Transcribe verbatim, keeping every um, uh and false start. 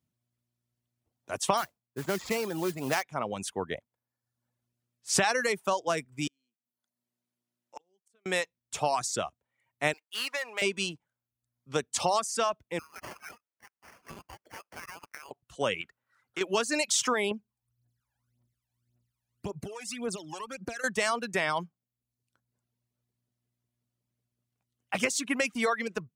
That's fine. There's no shame in losing that kind of one-score game. Saturday felt like the ultimate toss-up. And even maybe the toss-up in played. It wasn't extreme, but Boise was a little bit better down to down. I guess you could make the argument the